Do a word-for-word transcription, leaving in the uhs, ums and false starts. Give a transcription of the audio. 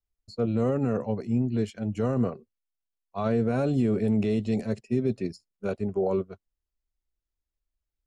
As a learner of English and German, I value engaging activities that involve